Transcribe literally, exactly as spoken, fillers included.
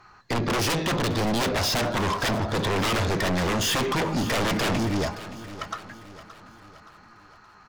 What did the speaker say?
El proyecto pretendía pasar por los campos petroleros de Cañadón Seco y Caleta Olivia.